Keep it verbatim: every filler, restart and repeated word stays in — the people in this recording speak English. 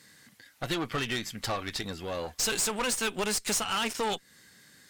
I think we're probably doing some targeting as well. So, so what is the what is? Because I thought